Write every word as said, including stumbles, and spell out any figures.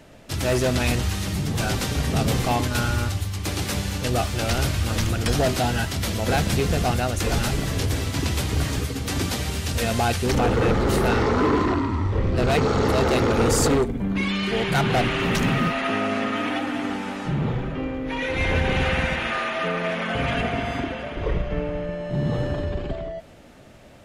Razorman và một con uh, nhân vật nữa mà mình cũng quên tên rồi, một lát trước cái con đó mình sẽ nói. Đây là ba chú ba đứa của chúng ta. Direct có trang bị siêu của Captain.